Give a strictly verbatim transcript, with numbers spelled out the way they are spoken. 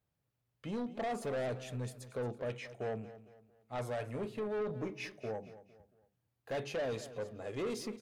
Пил прозрачность колпачком, а занюхивал бычком. Качаясь под навесик,